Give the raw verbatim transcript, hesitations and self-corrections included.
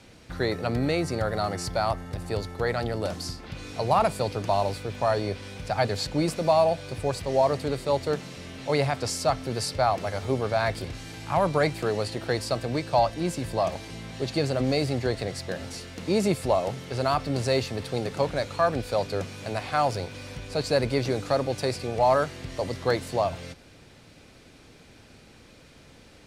create an amazing ergonomic spout that feels great on your lips. A lot of filter bottles require you to either squeeze the bottle to force the water through the filter, or you have to suck through the spout like a Hoover vacuum. Our breakthrough was to create something we call Easy Flow, which gives an amazing drinking experience. Easy Flow is an optimization between the coconut carbon filter and the housing, such that it gives you incredible tasting water, but with great flow.